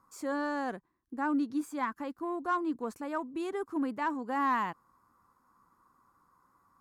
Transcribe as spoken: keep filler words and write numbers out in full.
सोर गावनि गिसि आखाइखौ गावनि गस्लायाव बे रोखोमै दाहुगार।